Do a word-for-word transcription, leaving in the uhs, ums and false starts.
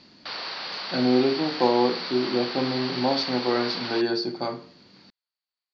And we're looking forward to welcoming more Singaporeans in the years to come.